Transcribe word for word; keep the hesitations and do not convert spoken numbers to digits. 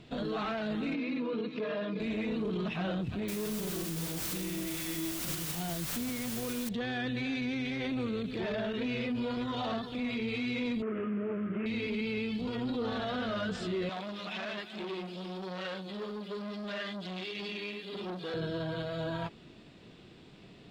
العلي الكبير الحفيظ المقيم الحكيم الجليل الكريم الرقيب المجيب الواسع الحكيم الودود المجيد